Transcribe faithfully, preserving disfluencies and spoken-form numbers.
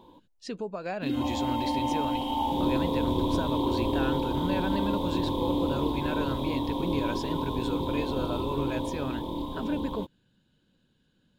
Si può pagare, non ci sono distinzioni. Ovviamente non puzzava così tanto e non era nemmeno così sporco da rovinare l'ambiente, quindi era sempre più sorpreso dalla loro reazione. Avrebbe com-